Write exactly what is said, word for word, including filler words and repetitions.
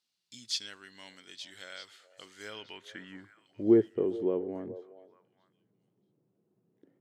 each and every moment that you have available to you with those loved ones.